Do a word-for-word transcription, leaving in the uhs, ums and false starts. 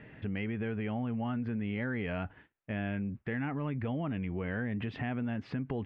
Maybe they're the only ones in the area and they're not really going anywhere, and just having that simple